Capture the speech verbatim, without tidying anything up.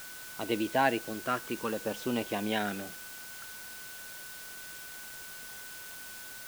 ad evitare i contatti con le persone che amiamo,